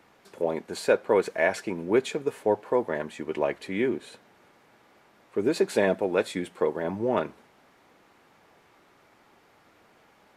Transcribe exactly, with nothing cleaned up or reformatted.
point, the SetPro is asking which of the four programs you would like to use. For this example, let's use program one.